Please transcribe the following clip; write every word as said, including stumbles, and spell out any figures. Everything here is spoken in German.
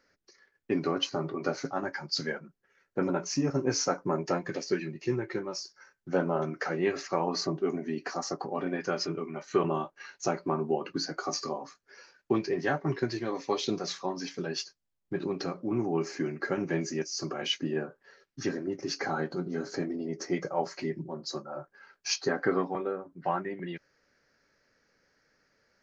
in Deutschland und dafür anerkannt zu werden. Wenn man Erzieherin ist, sagt man, danke, dass du dich um die Kinder kümmerst. Wenn man Karrierefrau ist und irgendwie krasser Koordinator ist in irgendeiner Firma, sagt man, wow, du bist ja krass drauf. Und in Japan könnte ich mir aber vorstellen, dass Frauen sich vielleicht mitunter unwohl fühlen können, wenn sie jetzt zum Beispiel ihre Niedlichkeit und ihre Femininität aufgeben und so eine stärkere Rolle wahrnehmen in